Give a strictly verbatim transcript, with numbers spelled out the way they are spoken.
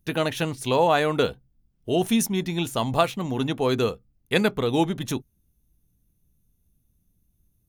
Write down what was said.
Net connection slow ആയോണ്ട് office മീറ്റിംഗിൽ സംഭാഷണം മുറിഞ്ഞുപോയത് എന്നെ പ്രകോപിപ്പിച്ചു.